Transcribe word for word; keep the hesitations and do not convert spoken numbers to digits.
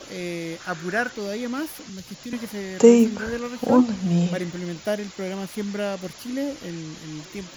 eh, apurar todavía más las gestiones que se realizan desde la región para implementar el programa Siembra por Chile en el tiempo